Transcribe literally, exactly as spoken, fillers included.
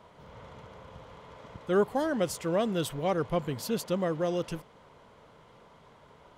The requirements to run this water pumping system are relative